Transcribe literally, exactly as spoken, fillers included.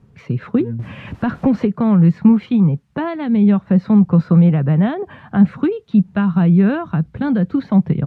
ces fruits. Par conséquent, le smoothie n'est pas la meilleure façon de consommer la banane, un fruit qui par ailleurs a plein d'atouts santé.